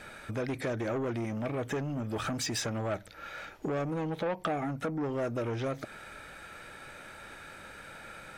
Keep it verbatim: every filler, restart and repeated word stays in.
ذلك لأول مرة منذ خمس سنوات، ومن المتوقع أن تبلغ درجات